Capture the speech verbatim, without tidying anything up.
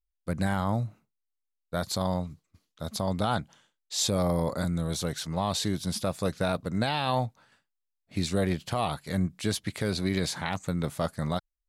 But now that's all, that's all done. So, and there was like some lawsuits and stuff like that. But now he's ready to talk. And just because we just happened to fucking luck